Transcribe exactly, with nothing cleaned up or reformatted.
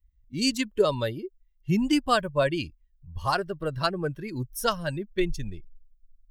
Egypt అమ్మాయి హిందీ పాట పాడి భారత ప్రధాన మంత్రి ఉత్సాహాన్ని పెంచింది.